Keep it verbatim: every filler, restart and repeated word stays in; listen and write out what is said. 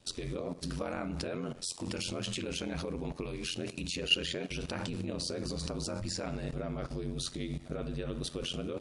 jest gwarantem skuteczności leczenia chorób onkologicznych i cieszę się, że taki wniosek został zapisany w ramach Wojewódzkiej Rady Dialogu Społecznego.